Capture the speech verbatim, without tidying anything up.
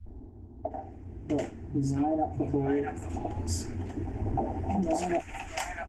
So, line up the holes. Line up.